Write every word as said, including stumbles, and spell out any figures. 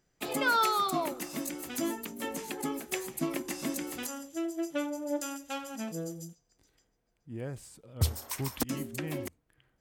No! Yes, uh, good evening.